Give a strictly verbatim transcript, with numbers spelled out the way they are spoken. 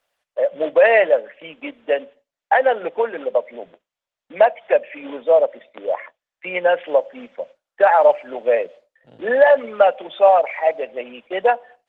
مبالغ فيه جدا. انا اللي كل اللي بطلبه مكتب في وزاره السياحه، في ناس لطيفه تعرف لغات، لما تصار حاجه زي كده